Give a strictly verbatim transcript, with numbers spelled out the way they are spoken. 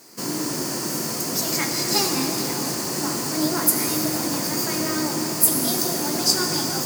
โอเคค่ะถ้าอย่างนั้นเดี๋ยววันนี้หมอจะให้คุณโอ๊ตเนี่ยค่อยๆเล่าสิ่งที่คุณโอ๊ตไม่ชอบในตัว